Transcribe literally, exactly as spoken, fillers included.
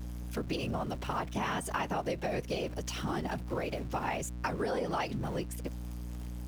for being on the podcast. I thought they both gave a ton of great advice. I really liked Malik's